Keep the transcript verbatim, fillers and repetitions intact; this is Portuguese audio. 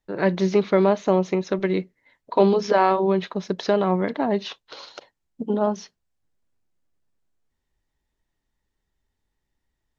a desinformação, assim, sobre como usar o anticoncepcional, verdade. Nossa.